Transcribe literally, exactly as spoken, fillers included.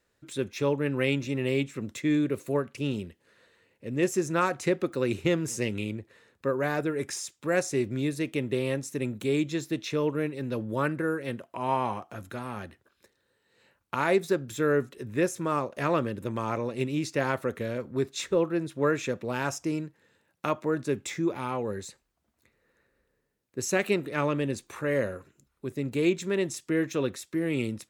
groups of children ranging in age from two to fourteen. And this is not typically hymn singing, but rather expressive music and dance that engages the children in the wonder and awe of God. I've observed this model, element of the model in East Africa with children's worship lasting upwards of two hours. The second element is prayer. With engagement in spiritual experience,